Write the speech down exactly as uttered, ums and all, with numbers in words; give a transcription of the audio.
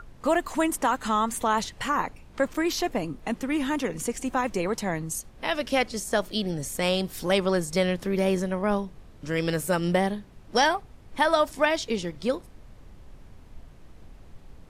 Go to quince.com slash pack for free shipping and three sixty-five day returns. Ever catch yourself eating the same flavorless dinner three days in a row? Dreaming of something better? Well, HelloFresh is your guilt